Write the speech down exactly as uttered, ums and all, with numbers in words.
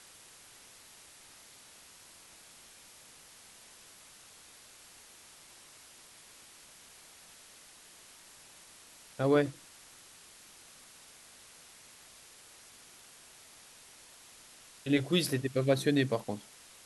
Ah ouais. Et les quiz, t'étais pas passionné par contre.